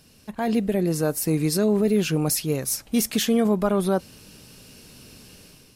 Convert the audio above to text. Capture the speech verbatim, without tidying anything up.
о либерализации визового режима с ЕС. Из Кишинева Бороза.